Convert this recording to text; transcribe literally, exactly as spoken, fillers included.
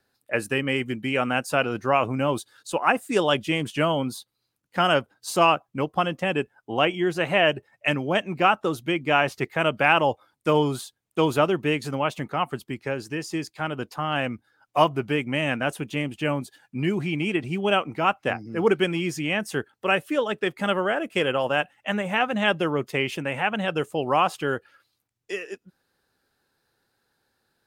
as they may even be on that side of the draw. Who knows? So I feel like James Jones kind of saw, no pun intended, light years ahead and went and got those big guys to kind of battle those those other bigs in the Western Conference, because this is kind of the time of the big man. That's what James Jones knew he needed. He went out and got that. Mm-hmm. It would have been the easy answer, but I feel like they've kind of eradicated all that, and they haven't had their rotation. They haven't had their full roster. It,